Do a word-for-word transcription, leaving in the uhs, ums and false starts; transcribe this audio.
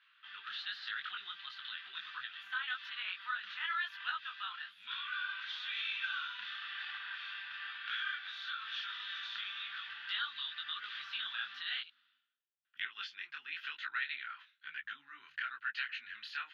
No purchase necessary. twenty-one plus to play. Void where prohibited. Sign up today for a generous welcome bonus. Moto Casino. America's social casino. Download the Moto Casino app today. You're listening to Leaf Filter Radio, and the guru of gutter protection himself